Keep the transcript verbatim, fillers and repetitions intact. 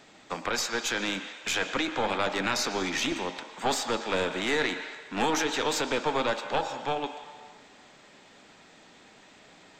Som presvedčený, že pri pohľade na svoj život vo svetle viery môžete o sebe povedať: Boh bol